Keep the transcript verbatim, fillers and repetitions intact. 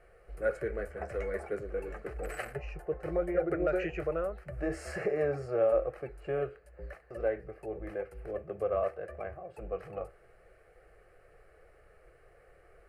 That's where my friends are vice president level perform. This is uh, a picture right before we left for the Bharat at my house in Barcelona.